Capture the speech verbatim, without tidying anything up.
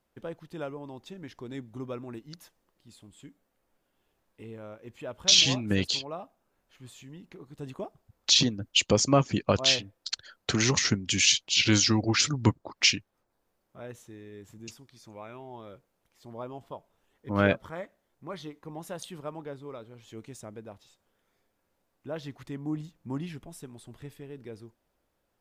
J'ai pas écouté l'album en entier, mais je connais globalement les hits qui sont dessus. Et, euh, et puis après, Chin, moi, à ce moment-là, je me suis mis. T'as dit quoi? Chin, je passe ma vie à ouais. Chin. Tous les jours, je fume du shit. Je les yeux rouges sous le Bob Gucci. Ouais, c'est des sons qui sont vraiment, euh, qui sont vraiment forts. Et ouais. puis après, moi, j'ai commencé à suivre vraiment Gazo là. Tu vois, je me suis dit, ok, c'est un bête d'artiste. Là, j'ai écouté Molly. Molly, je pense, c'est mon son préféré de Gazo.